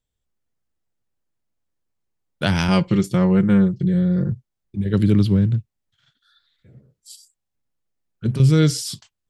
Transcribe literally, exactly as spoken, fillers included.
Ah, pero estaba buena, tenía, tenía capítulos buenos. Entonces,